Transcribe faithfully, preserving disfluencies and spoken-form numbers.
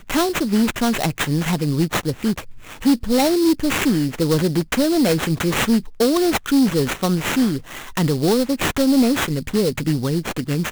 Counts of these transactions having reached Lafitte, he plainly perceived there was a determination to sweep all his cruisers from the sea, and a war of extermination appeared to be waged against